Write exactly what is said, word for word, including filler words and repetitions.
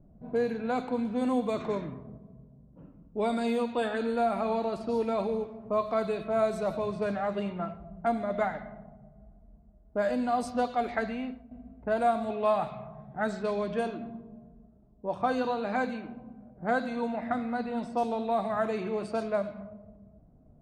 يغفر لكم ذنوبكم ومن يطع الله ورسوله فقد فاز فوزا عظيما. أما بعد، فإن أصدق الحديث كلام الله عز وجل، وخير الهدي هدي محمد صلى الله عليه وسلم،